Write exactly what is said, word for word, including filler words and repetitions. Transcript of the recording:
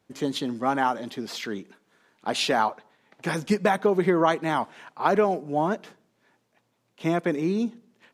attention, run out into the street. I shout, guys, get back over here right now. I don't want Camp and E